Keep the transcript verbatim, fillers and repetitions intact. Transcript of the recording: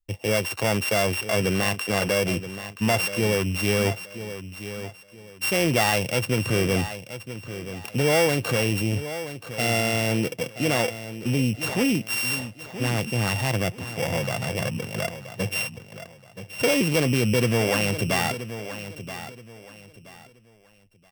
They like to call themselves oh, the Max Nardoti, the muscular Jew. Same guy, it's been proven. They're all went crazy. And, you know, the tweets, now, you know, I had it up before, hold on, I gotta look it up. Today's gonna be a bit of a rant about